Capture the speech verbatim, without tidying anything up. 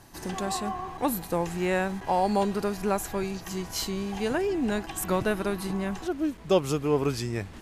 W tym czasie o zdrowie, o mądrość dla swoich dzieci, wiele innych, zgodę w rodzinie. Żeby dobrze było w rodzinie.